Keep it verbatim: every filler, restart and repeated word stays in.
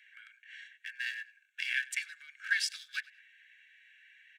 Moon. And then they had Sailor Moon Crystal. What?